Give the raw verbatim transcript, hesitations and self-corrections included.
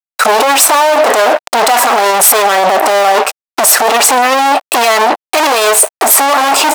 sweeter side, but they're definitely savory, but they're like a sweeter savory. And anyways, so I like